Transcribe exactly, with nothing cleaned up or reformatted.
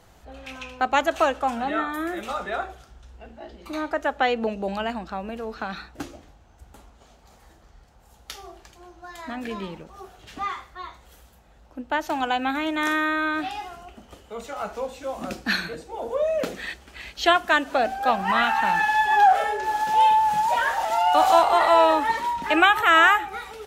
ป๊าป๊าจะเปิดกล่องแล้วนะพี่ว่าก็จะไปบ่งบ่งอะไรของเขาไม่รู้ค่ะนั่งดีๆลูกคุณป้าส่งอะไรมาให้นะชอบการเปิดกล่องมากค่ะโอ้โอ้โอ้โอ้เอ็มม่าคะ